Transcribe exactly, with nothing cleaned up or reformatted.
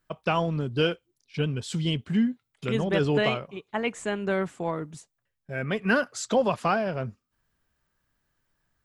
Uptown de, je ne me souviens plus le Chris nom Bertin des auteurs. Et Alexander Forbes. Euh, maintenant, ce qu'on va faire,